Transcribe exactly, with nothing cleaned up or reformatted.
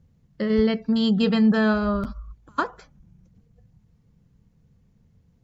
let me give in the path.